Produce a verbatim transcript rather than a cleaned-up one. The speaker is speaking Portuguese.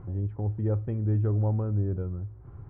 a gente conseguir acender de alguma maneira, né?